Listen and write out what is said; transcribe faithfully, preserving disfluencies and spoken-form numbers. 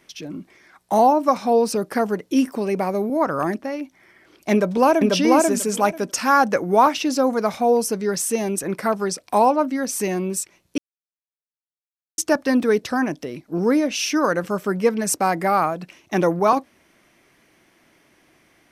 all the holes are covered equally by the water, aren't they? And the blood of Jesus is like the tide that washes over the holes of your sins and covers all of your sins. He stepped into eternity, reassured of her forgiveness by God, and a welcome